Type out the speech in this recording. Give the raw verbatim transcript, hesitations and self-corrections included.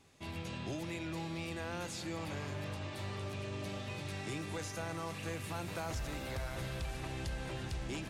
Un'illuminazione in questa notte fantastica, in